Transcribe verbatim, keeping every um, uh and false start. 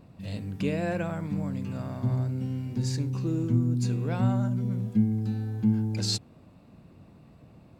and get our morning on. This includes a run, a